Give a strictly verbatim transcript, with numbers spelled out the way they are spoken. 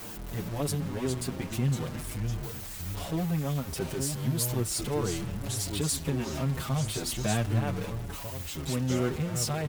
It wasn't real to begin with. Holding on to this useless story has just been an unconscious bad habit. When you are inside